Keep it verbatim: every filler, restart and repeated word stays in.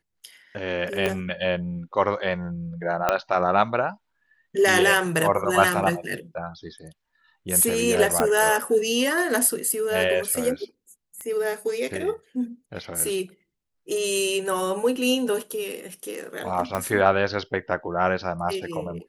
Eh, Y lo- en, en, Córdo- en Granada está la Alhambra la y en Alhambra, por la Córdoba está la Alhambra, claro. mezquita, sí, sí. Y en Sí, Sevilla hay la ciudad varios. judía, la su- ciudad, ¿cómo Eso se llama? es, Ciudad judía, sí, creo. eso es. Sí. Y no, muy lindo, es que, es que Wow, realmente son son, ciudades espectaculares, además se comen muy eh,